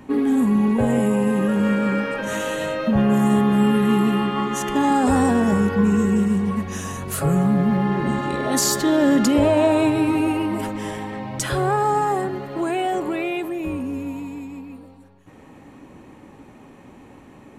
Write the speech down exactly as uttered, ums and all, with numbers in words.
No way, memories guide me from yesterday.